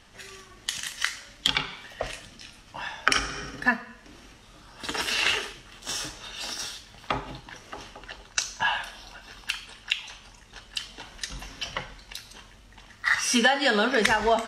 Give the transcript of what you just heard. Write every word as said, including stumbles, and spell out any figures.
看，洗干净，冷水下锅。